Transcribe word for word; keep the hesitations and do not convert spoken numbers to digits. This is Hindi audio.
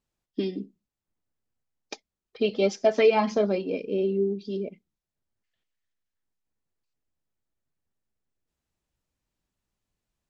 हम्म। ठीक है, इसका सही आंसर वही है, ए यू ही है।